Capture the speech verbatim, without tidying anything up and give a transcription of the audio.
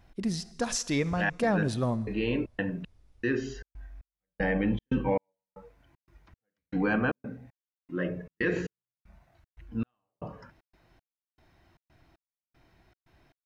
It is dusty and my and gown is long. Again, and this dimension of two millimeters like this. Now